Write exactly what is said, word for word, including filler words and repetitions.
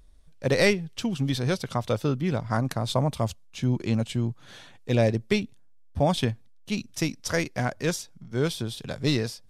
Er det A, tusindvis af hestekræfter af fede biler, Heinekar Sommertraft tyve enogtyve, eller er det B, Porsche G T tre R S versus, eller V S,